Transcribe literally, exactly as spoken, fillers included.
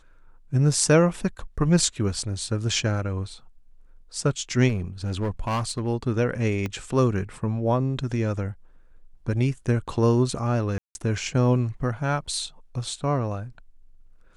in the seraphic promiscuousness of the shadows. Such dreams as were possible to their age floated from one to the other. Beneath their closed eyelids there shone, perhaps, a starlight.